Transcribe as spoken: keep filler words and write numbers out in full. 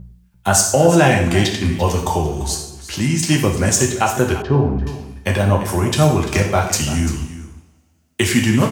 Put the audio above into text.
As all are engaged in other calls, please leave a message after the tone and an operator will get back to you. If you do not